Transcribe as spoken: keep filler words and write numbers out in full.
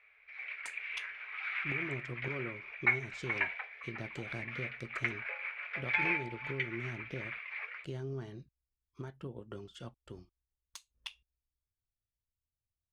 Gumoto golo me acel i dakika adek keken dok gumedo golo me adek ki angwen ma tuko dong cok tum.